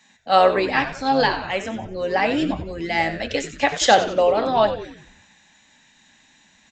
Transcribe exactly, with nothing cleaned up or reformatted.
Ờ, react nó lại xong mọi người lấy, mọi người làm mấy cái caption đồ đó thôi.